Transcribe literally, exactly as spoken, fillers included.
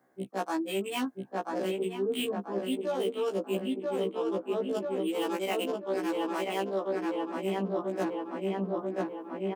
esta pandemia, esta pandemia, un poquito de todo lo que visto, de todo lo que visto y de la manera que nos fueron acompañando, fueron acompañando, fueron acompañando, fueron acompañando.